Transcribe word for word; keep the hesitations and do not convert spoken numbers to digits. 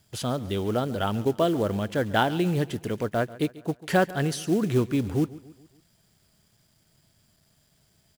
वर्सा देओलान रामगोपाल वर्माच्या डार्लिंग ह्या चित्रपटाक एक कुख्यात आनी सूड घेवपी भूत